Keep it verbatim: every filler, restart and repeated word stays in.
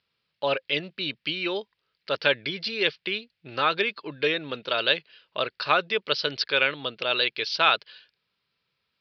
और N P P O तथा D G F T नागरिक उड्डयन मंत्रालय और खाद्य प्रसंस्करण मंत्रालय के साथ